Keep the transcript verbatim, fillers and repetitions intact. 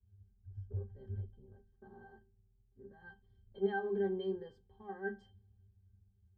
So filmmaking, let's uh, do that. And now we're going to name this part